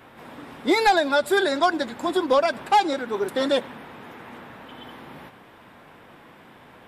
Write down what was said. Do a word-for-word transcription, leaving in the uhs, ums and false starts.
이날은 나 출래 인건데 무슨 뭐라 칸이를 그랬는데